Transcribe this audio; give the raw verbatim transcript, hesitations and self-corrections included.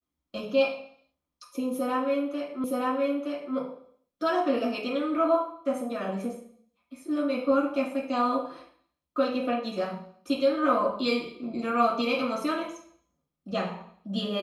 Es que, sinceramente, sinceramente, no. Todas las películas que tienen un robot te hacen llorar. Dices, es lo mejor que ha sacado cualquier franquicia. Si tiene un robot y el, el robot tiene emociones, ya, diez